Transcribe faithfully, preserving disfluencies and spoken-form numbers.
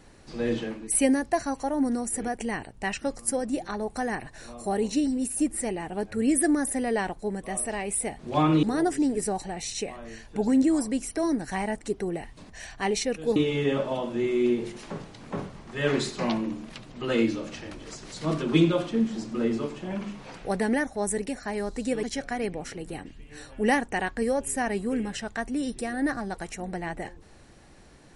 Senatda xalqaro munosabatlar, tashqi iqtisodiy aloqalar, xorijiy investitsiyalar va turizm masalalari qo'mitasi raisi Manovning izohlashicha, bugungi O'zbekiston g'ayratga to'la. Alisher Odamlar hozirgi hayotiga vacha qaray boshlagan. Ular taraqqiyot sari yo'l mashaqqatli ekanini allaqachon biladi.